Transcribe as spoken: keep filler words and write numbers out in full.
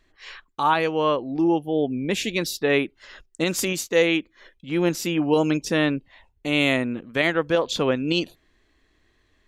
Iowa, Louisville, Michigan State, N C State, U N C, Wilmington, and Vanderbilt. So a neat